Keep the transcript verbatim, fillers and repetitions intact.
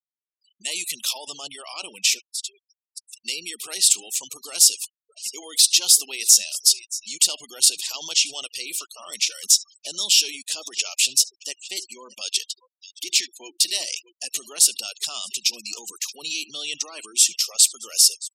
Now you can call them on your auto insurance too. Name Your Price tool from Progressive. It works just the way it sounds. You tell Progressive how much you want to pay for car insurance, and they'll show you coverage options that fit your budget. Get your quote today at Progressive dot com to join the over twenty-eight million drivers who trust Progressive.